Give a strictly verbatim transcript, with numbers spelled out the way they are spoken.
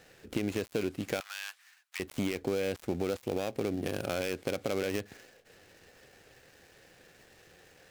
tím, že se dotýkáme věcí, jako je svoboda slova a podobně. A je teda pravda, že